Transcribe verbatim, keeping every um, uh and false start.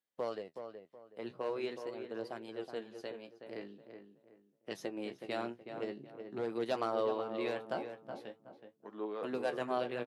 Poder. El Hobbit, el Señor de los Anillos, el semi, el, el, el Semición, el luego llamado Libertad, no sé, un lugar, un lugar llamado Libertad.